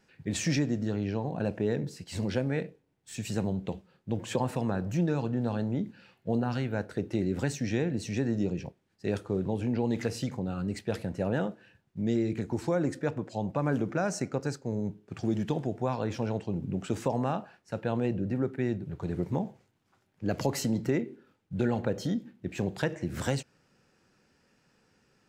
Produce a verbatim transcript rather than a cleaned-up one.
Et le sujet des dirigeants à l'A P M, c'est qu'ils n'ont jamais suffisamment de temps. Donc sur un format d'une heure ou d'une heure et demie, on arrive à traiter les vrais sujets, les sujets des dirigeants. C'est-à-dire que dans une journée classique, on a un expert qui intervient, mais quelquefois, l'expert peut prendre pas mal de place, et quand est-ce qu'on peut trouver du temps pour pouvoir échanger entre nous? Donc ce format, ça permet de développer le co-développement, de la proximité, de l'empathie, et puis on traite les vrais sujets.